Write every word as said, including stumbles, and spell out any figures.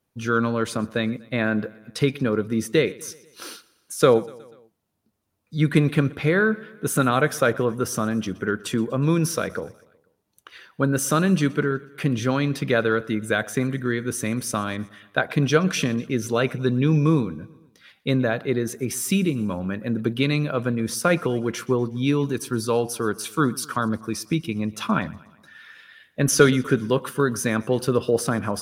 journal or something and take note of these dates. So you can compare the synodic cycle of the sun and Jupiter to a moon cycle. When the sun and Jupiter conjoin together at the exact same degree of the same sign, that conjunction is like the new moon in that it is a seeding moment and the beginning of a new cycle which will yield its results or its fruits, karmically speaking, in time. And so you could look, for example, to the whole sign house